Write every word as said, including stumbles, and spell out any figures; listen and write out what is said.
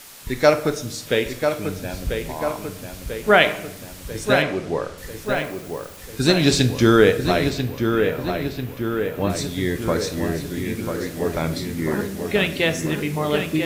You got to put some space. You got to put some space. You got to put some space. Right. Because then it would work. Then it would work. Because then you just endure it. Like, you just endure it. Like, you just endure it once a year, twice a year, three, twice, four times a year. I'm gonna guess it'd be more like